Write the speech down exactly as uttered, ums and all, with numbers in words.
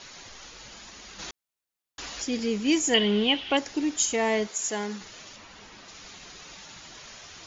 Телевизор не подключается.